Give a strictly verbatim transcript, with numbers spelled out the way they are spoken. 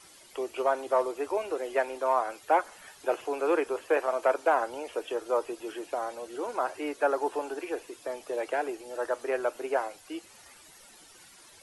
Giovanni Paolo secondo negli anni novanta dal fondatore Don Stefano Tardani, sacerdote diocesano di Roma, e dalla cofondatrice assistente laiale signora Gabriella Briganti,